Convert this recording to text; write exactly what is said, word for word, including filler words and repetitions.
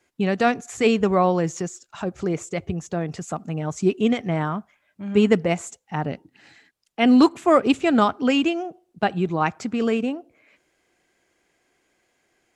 You know, don't see the role as just hopefully a stepping stone to something else. You're in it now. Mm-hmm. Be the best at it. And look for, if you're not leading, but you'd like to be leading,